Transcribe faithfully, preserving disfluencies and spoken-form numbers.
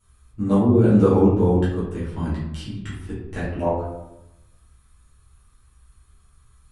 Nowhere in the whole boat could they find a key to fit that lock.